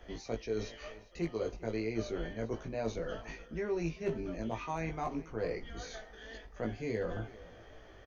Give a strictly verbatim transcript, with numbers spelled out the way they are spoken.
such as Tiglath-Pileser, Nebuchadnezzar, nearly hidden in the high mountain crags. From here,